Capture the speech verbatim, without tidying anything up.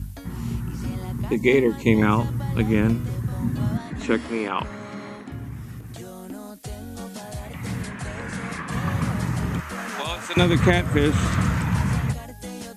The gator came out again. Check me out. Well, it's another catfish.